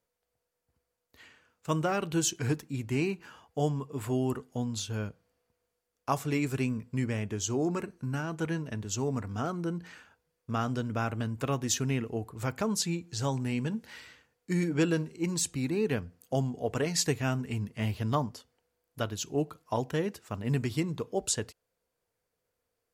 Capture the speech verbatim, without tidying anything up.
Vandaar dus het idee om voor onze aflevering, nu wij de zomer naderen en de zomermaanden, maanden waar men traditioneel ook vakantie zal nemen, u willen inspireren om op reis te gaan in eigen land. Dat is ook altijd van in het begin de opzet.